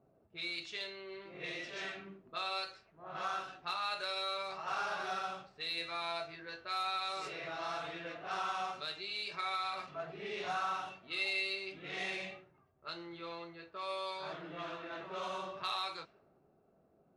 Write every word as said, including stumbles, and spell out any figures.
Kechin, Kechin, Bhat, Bhat, Pada, Pada, Seva Virata, Seva Virata, Badiha, Badiha, Ye, Ye, Anyonyato, Anyonyato, Bhaga.